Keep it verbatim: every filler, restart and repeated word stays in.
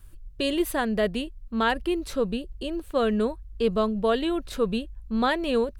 পেলিসান্দাদি মার্কিন ছবি ইনফার্নো এবং বলিউড ছবি মনেও